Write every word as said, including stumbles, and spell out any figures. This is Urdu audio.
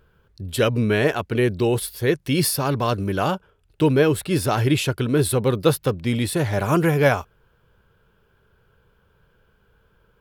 جب میں اپنے دوست سے تیس سال بعد ملا تو میں اس کی ظاہری شکل میں زبردست تبدیلی سے حیران رہ گیا۔